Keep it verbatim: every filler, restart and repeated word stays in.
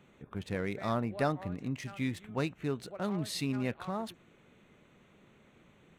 Secretary Arnie Duncan introduced Wakefield's own senior class